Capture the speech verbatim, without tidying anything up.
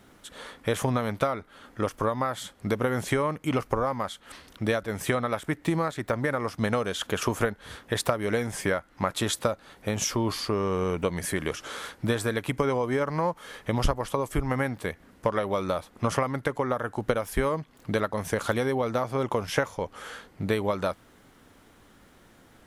Es fundamental los programas de prevención y los programas de atención a las víctimas y también a los menores que sufren esta violencia machista en sus uh, domicilios. Desde el equipo de gobierno hemos apostado firmemente por la igualdad, no solamente con la recuperación de la Concejalía de Igualdad o del Consejo de Igualdad,